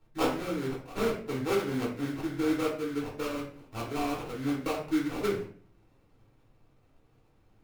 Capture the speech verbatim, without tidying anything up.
אתם בואי אפילו כדי ואתם בסתם, אבל אני באתי לכם.